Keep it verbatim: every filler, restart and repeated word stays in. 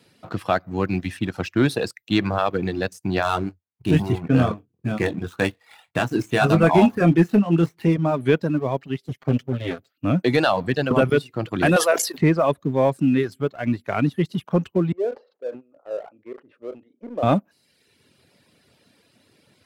abgefragt wurden, wie viele Verstöße es gegeben habe in den letzten Jahren gegen Richtig, genau. äh, ja. geltendes Recht. Das ist ja also da ging es ja ein bisschen um das Thema, wird denn überhaupt richtig kontrolliert? Ne? Genau, wird denn Oder überhaupt wird richtig kontrolliert? Einerseits die These aufgeworfen, nee, es wird eigentlich gar nicht richtig kontrolliert, denn äh, angeblich würden die immer